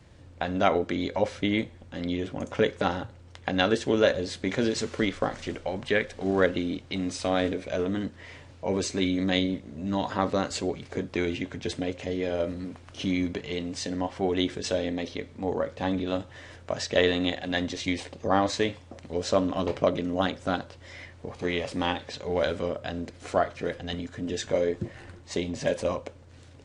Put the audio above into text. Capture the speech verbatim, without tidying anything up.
and that will be off for you, and you just want to click that. And now this will let us, because it's a pre-fractured object already inside of Element, obviously you may not have that, so what you could do is you could just make a um, cube in Cinema four D for say, and make it more rectangular by scaling it, and then just use Flowsy or some other plugin like that, or three D S Max or whatever, and fracture it, and then you can just go scene setup,